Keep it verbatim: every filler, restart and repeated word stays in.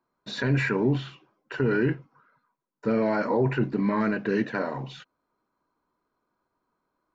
Essentials, too, though I altered the minor details.